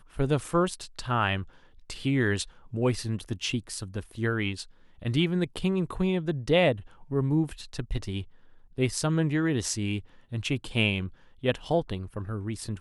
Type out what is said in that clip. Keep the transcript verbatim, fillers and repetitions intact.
For the first time, tears moistened the cheeks of the Furies, and even the king and queen of the dead were moved to pity. They summoned Eurydice, and she came, yet halting from her recent